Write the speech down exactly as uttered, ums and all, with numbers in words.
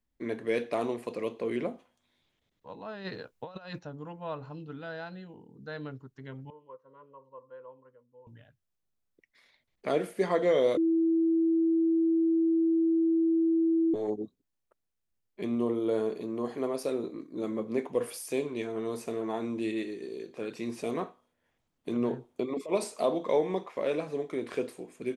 انك بعدت عنهم فترات طويلة؟ والله ولا أي تجربة، الحمد لله يعني، ودايما كنت جنبهم وأتمنى أفضل باقي العمر جنبهم يعني. تعرف في حاجة، انه ال... انه احنا مثلا لما بنكبر في السن، يعني انا مثلا عندي ثلاثين سنة، تمام. انه انه خلاص ابوك او امك في اي لحظة ممكن يتخطفوا، فدي